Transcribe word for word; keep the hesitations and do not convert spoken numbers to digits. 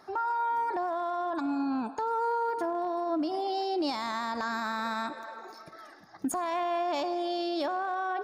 mô lô lăng tu tru mi nhà la chạy yo